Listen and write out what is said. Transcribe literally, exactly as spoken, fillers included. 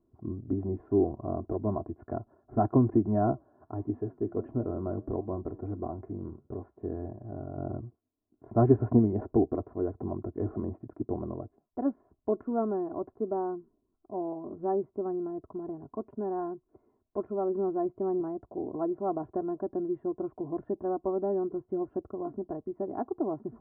biznisu problematická. Na konci dňa aj tí sestry Kočnerové majú problém, pretože banky im proste e, snažia sa s nimi nespolupracovať, ak to mám tak eufemisticky pomenovať. Teraz počúvame od teba o zaisťovaní majetku Mariana Kočnera. Počúvali sme o zaisťovaní majetku Ladislava Bašternáka, ten vyšiel trošku horšie, treba povedať, on to stihol všetko vlastne prepísať. Ako to vlastne